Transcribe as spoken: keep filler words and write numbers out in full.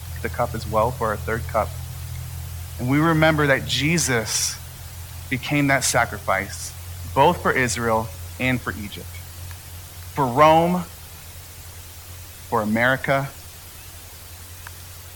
the cup as well for our third cup. And we remember that Jesus became that sacrifice, both for Israel and for Egypt. For Rome, for America,